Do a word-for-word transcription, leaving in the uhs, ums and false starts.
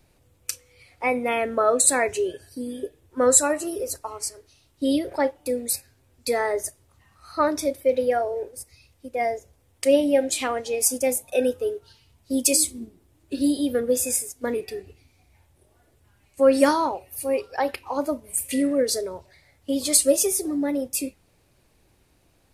And then Mo Sargi. He Mo Sargi is awesome. He like does does haunted videos. He does video challenges. He does anything. He just he even wastes his money to for y'all, for like all the viewers and all. He just wastes his money to